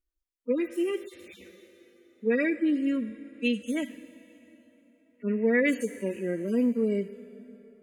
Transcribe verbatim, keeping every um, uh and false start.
Where do you, where do you begin? And where is it that your language